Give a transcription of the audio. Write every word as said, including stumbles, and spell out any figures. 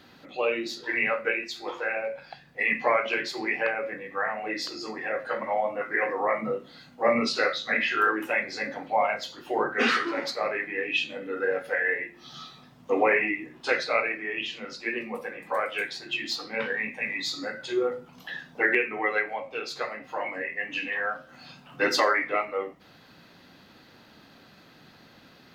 Place, any updates with that, any projects that we have, any ground leases that we have coming on, they'll be able to run the run the steps, make sure everything's in compliance before it goes to TxDOT Aviation into the F A A. The way TxDOT Aviation is getting with any projects that you submit or anything you submit to it, they're getting to where they want this coming from an engineer that's already done the